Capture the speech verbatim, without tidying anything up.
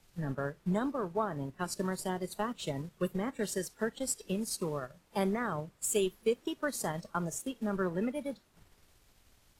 Number number one in customer satisfaction with mattresses purchased in-store. And now, save fifty percent on the Sleep Number limited edition.